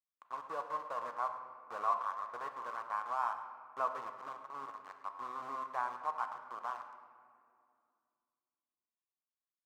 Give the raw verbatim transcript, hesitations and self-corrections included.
น้องเชื่อเพิ่มเติมไหมครับเดี๋ยวเราอ่านเราจะได้จินตนาการว่าเราไปอยู่ที่นั่นที่นะครับมีมีการชอบอ่านหนังสือบ้าง